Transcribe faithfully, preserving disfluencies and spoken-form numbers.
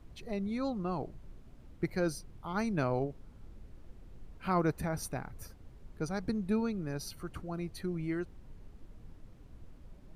and you'll know, because I know how to test that, because I've been doing this for twenty-two years.